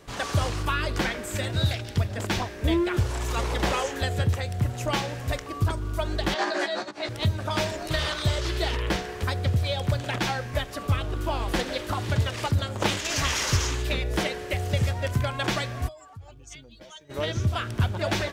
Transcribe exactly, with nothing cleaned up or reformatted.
The profile banks and lick with this punk nigga. Slump your roll as I take control. Take your tongue from the end and, and, and hold. Now let it down. How you feel when the herb got you by the balls and you're coughing up a lung in your house? You can't shake that nigga that's gonna break. Remember, I'm your